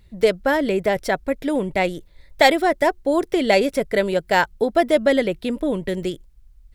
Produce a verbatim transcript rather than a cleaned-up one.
దెబ్బ లేదా చప్పట్లు ఉంటాయి, తరువాత పూర్తి లయ చక్రం యొక్క ఉపదెబ్బల లెక్కింపు ఉంటుంది.